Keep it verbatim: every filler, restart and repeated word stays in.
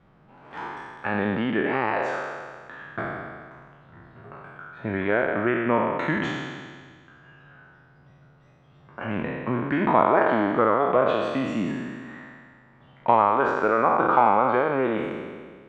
And indeed it has. Here we go, red knob coot. I mean, we've been quite lucky. We've got a whole bunch of species on our list that are not the common ones. We haven't really